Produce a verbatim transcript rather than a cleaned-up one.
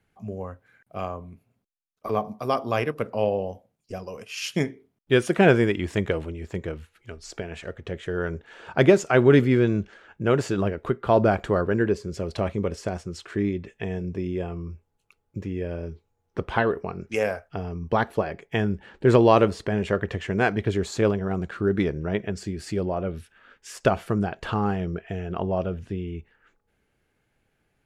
more, um, a lot a lot lighter, but all yellowish. Yeah, it's the kind of thing that you think of when you think of, you know, Spanish architecture. And I guess I would have even noticed it, like a quick callback to our render distance. I was talking about Assassin's Creed and the um, the uh, the pirate one, yeah, um, Black Flag. And there's a lot of Spanish architecture in that because you're sailing around the Caribbean, right? And so you see a lot of stuff from that time and a lot of the